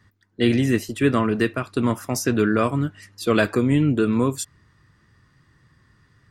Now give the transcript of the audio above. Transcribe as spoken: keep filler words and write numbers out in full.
L'église est située dans le département français de l'Orne, sur la commune de Mauves.